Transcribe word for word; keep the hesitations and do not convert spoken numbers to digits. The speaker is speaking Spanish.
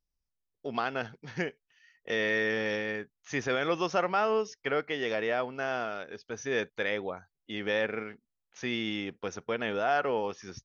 humana. Eh, si se ven los dos armados, creo que llegaría a una especie de tregua y ver si pues se pueden ayudar o si se